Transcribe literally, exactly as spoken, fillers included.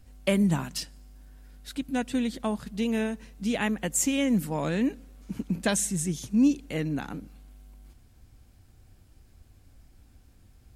ändert. Es gibt natürlich auch Dinge, die einem erzählen wollen, dass sie sich nie ändern.